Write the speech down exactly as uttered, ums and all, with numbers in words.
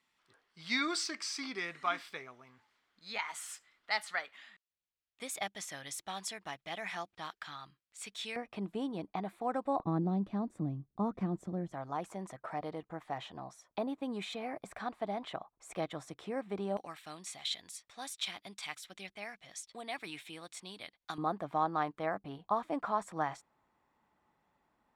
You succeeded by failing. Yes, that's right. This episode is sponsored by BetterHelp dot com. Secure, convenient, and affordable online counseling. All counselors are licensed, accredited professionals. Anything you share is confidential. Schedule secure video or phone sessions, plus chat and text with your therapist whenever you feel it's needed. A month of online therapy often costs less.